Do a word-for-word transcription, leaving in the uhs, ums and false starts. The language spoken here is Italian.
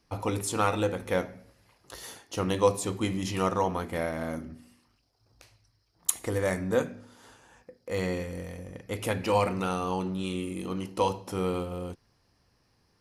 a collezionarle perché c'è un negozio qui vicino a Roma che, che le vende e, e che aggiorna ogni, ogni tot.